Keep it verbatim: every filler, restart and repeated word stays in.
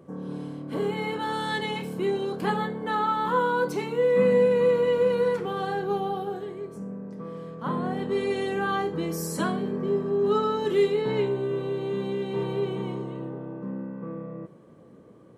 Even if you cannot hear my voice, I'll be right beside you, dear.